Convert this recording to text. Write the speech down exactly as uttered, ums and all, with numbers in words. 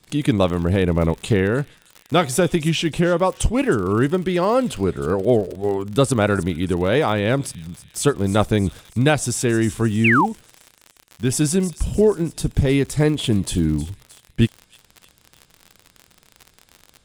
You can love him or hate him, I don't care. Not because I think you should care about Twitter or even beyond Twitter. Or, or it doesn't matter to me either way. I am certainly nothing necessary for you. This is important to pay attention to.